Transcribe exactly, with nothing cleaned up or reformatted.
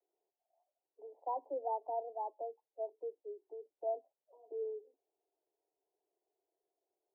Gizaki bakar batek sortu zituzten